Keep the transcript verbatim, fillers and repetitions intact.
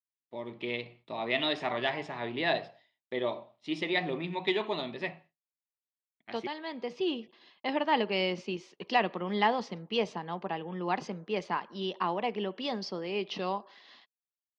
porque todavía no desarrollas esas habilidades, pero sí serías lo mismo que yo cuando empecé. Así. Totalmente, sí, es verdad lo que decís. Claro, por un lado se empieza, ¿no? Por algún lugar se empieza. Y ahora que lo pienso, de hecho,